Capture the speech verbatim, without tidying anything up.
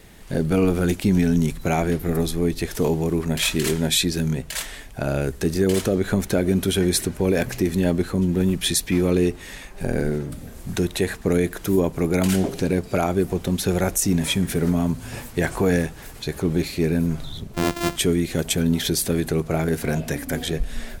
byl veliký milník právě pro rozvoj těchto oborů v naší, v naší zemi. Teď jde o to, abychom v té agentuře vystupovali aktivně, abychom do ní přispívali do těch projektů a programů, které právě potom se vrací našim firmám, jako je, řekl bych, jeden z klíčových a čelních představitelů právě Frentech. Takže